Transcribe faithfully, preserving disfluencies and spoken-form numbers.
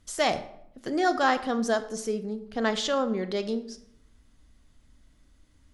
Say, if the Nilgai comes up this evening, can I show him your diggings?